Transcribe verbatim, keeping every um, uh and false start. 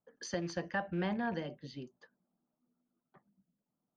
sense cap mena d'èxit.